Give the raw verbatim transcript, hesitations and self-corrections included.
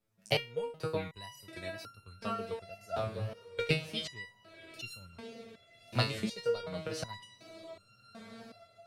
È molto complesso tenere sotto controllo il gioco d'azzardo, perché è difficile, ci sono, ma è difficile trovare una persona che